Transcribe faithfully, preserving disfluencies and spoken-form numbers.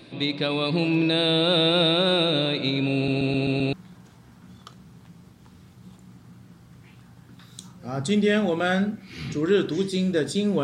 بك وهم نائمون。啊，今天我们主日读经的经文